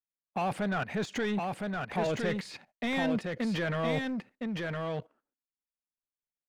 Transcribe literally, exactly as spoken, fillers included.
often on history, often on politics, history, and politics in general, and in general.